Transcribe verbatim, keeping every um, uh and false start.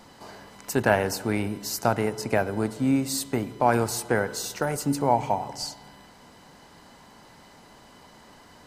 Today, as we study it together, would you speak by your Spirit straight into our hearts?